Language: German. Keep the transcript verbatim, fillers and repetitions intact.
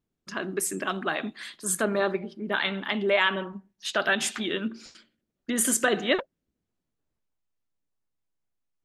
halt ein bisschen dranbleiben. Das ist dann mehr wirklich wieder ein, ein Lernen statt ein Spielen. Wie ist es bei dir?